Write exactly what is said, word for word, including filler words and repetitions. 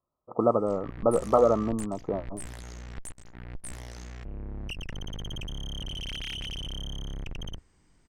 كلها بدل بدل بدلا منك يعني.